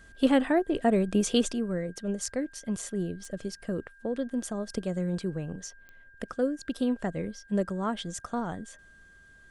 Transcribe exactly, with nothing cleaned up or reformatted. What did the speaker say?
He had hardly uttered these hasty words when the skirts and sleeves of his coat folded themselves together into wings. The clothes became feathers, and the galoshes claws.